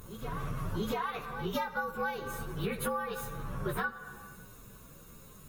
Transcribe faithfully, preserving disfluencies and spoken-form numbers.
You got it. You got it. You got both ways. Your choice. With help.